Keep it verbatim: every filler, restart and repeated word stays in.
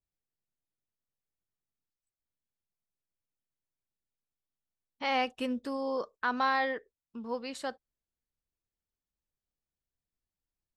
হ্যাঁ, কিন্তু আমার ভবিষ্যৎ